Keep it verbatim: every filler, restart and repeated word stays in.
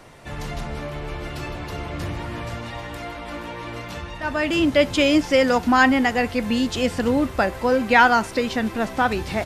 Talwandi interchange से लोकमान्य नगर के बीच इस रूट पर कुल ग्यारह स्टेशन प्रस्तावित है।